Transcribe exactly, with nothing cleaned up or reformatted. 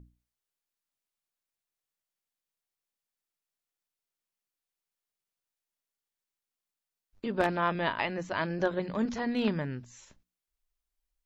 Übernahme eines anderen Unternehmens.